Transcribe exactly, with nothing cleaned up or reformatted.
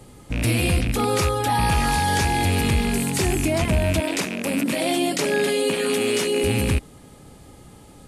People rise together when they believe.